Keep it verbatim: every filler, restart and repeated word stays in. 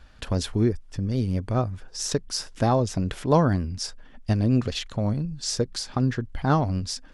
'Twas worth to me above six thousand florins, in English coin six hundred pounds.